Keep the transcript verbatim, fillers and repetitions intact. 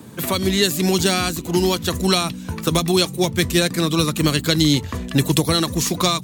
Familia zimoja hazikununua chakula sababu ya kuwa peke yake na dola za Kimarekani. Ni kutokana na kushuka